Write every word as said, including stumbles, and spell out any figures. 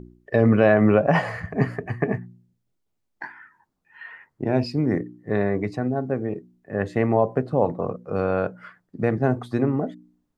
Emre Emre. Ya şimdi e, geçenlerde bir e, şey muhabbeti oldu. E, benim bir tane kuzenim var.